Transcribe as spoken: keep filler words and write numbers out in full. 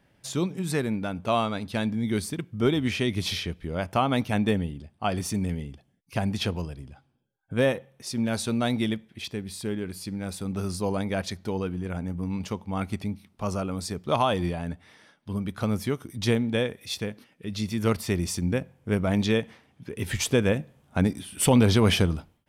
üzerinden tamamen kendini gösterip böyle bir şeye geçiş yapıyor. Yani tamamen kendi emeğiyle, ailesinin emeğiyle, kendi çabalarıyla. Ve simülasyondan gelip işte biz söylüyoruz simülasyonda hızlı olan gerçekte olabilir. Hani bunun çok marketing pazarlaması yapılıyor. Hayır yani bunun bir kanıtı yok. Cem de işte G T dört serisinde ve bence F üçte de hani son derece başarılı.